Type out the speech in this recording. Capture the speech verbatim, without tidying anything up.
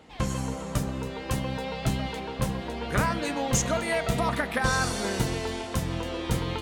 Grandi muscoli e poca carne,